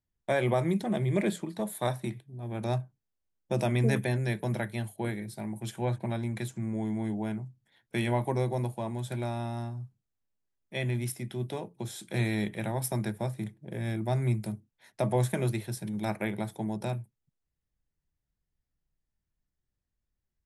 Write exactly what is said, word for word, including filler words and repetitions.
A ver, el bádminton a mí me resulta fácil, la verdad. Pero también Sí. depende contra quién juegues. A lo mejor si juegas con alguien que es muy, muy bueno. Pero yo me acuerdo de cuando jugamos en la, en el instituto, pues eh, era bastante fácil el bádminton. Tampoco es que nos dijesen las reglas como tal.